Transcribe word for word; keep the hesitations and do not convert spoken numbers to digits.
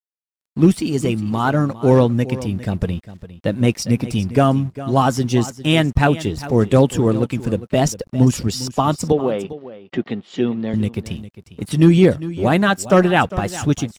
Lucy is a modern oral nicotine company that makes nicotine gum, lozenges, and pouches for adults who are looking for the best, most responsible way to consume their nicotine. It's a new year. Why not start it out by switching